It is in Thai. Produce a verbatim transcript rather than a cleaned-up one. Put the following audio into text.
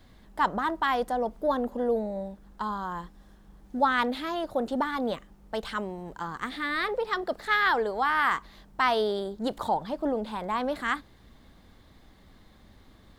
กลับบ้านไปจะรบกวนคุณลุงวานให้คนที่บ้านเนี่ยไปทำอาหารไปทำกับข้าวหรือว่าไปหยิบของให้คุณลุงแทนได้ไหมคะ